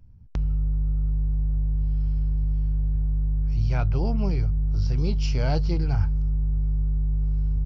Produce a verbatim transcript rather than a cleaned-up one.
Я думаю, замечательно.